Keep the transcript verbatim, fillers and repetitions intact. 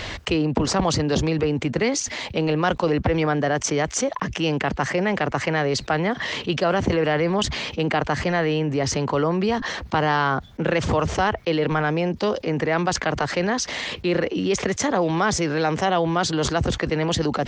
que impulsamos en dos mil veintitrés en el marco del Premio Mandarachi H, aquí en Cartagena, en Cartagena de España, y que ahora celebraremos en Cartagena de Indias, en Colombia, para reforzar el hermanamiento entre ambas Cartagenas y, y estrechar aún más y relanzar aún más los lazos que tenemos educativos